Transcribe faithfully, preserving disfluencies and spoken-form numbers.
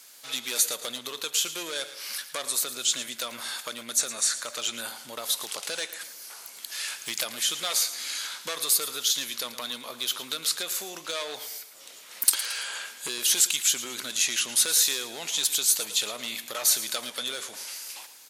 Miasta panią Dorotę Przybyłę. Bardzo serdecznie witam panią mecenas Katarzynę Morawską-Paterek. Witamy wśród nas. Bardzo serdecznie witam panią Agnieszkę Dębskę-Furgał. Wszystkich przybyłych na dzisiejszą sesję, łącznie z przedstawicielami prasy. Witamy panie Lechu.